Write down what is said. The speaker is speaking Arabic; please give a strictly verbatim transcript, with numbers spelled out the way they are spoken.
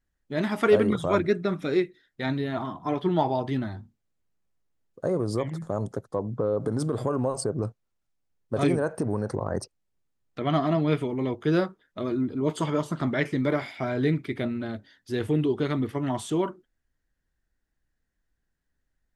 يعني احنا فرق بيننا ايوه صغير فهمت. جدا، فايه يعني على طول مع بعضينا يعني. ايوه بالظبط فاهم؟ فهمتك. طب آه، بالنسبه لحوار المصيف ده، ما تيجي ايوه. نرتب ونطلع عادي؟ طب انا انا موافق والله لو كده. ال- الواد صاحبي اصلا كان باعت لي امبارح لينك، كان زي فندق وكده، كان بيفرجنا على الصور.